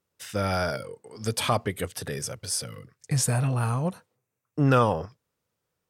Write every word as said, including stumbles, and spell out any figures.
the the topic of today's episode. Is that allowed? No.